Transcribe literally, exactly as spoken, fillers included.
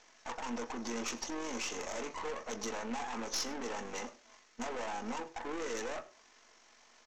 akunda kugira inshuti nyinshi ariko agirana amakimbirane n'abantu kubera